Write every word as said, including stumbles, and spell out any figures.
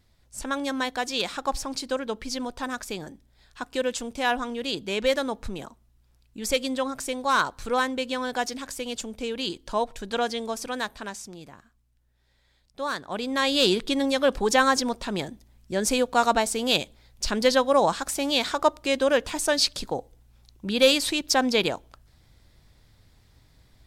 삼 학년 말까지 학업 성취도를 높이지 못한 학생은 학교를 중퇴할 확률이 네 배 더 높으며 유색인종 학생과 불우한 배경을 가진 학생의 중퇴율이 더욱 두드러진 것으로 나타났습니다. 또한 어린 나이에 읽기 능력을 보장하지 못하면 연쇄 효과가 발생해 잠재적으로 학생의 학업 궤도를 탈선시키고 미래의 수입 잠재력,